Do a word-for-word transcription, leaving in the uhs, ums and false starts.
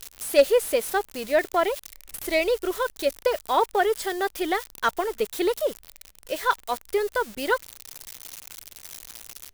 ସେହି ଶେଷ ପିରିୟଡ୍ ପରେ ଶ୍ରେଣୀଗୃହ କେତେ ଅପରିଚ୍ଛନ୍ନ ଥିଲା ଆପଣ ଦେଖିଲେ କି? ଏହା ଅତ୍ୟନ୍ତ ବିରକ୍